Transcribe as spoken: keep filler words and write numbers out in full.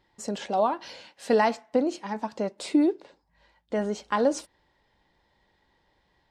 Ein bisschen schlauer. Vielleicht bin ich einfach der Typ, der sich alles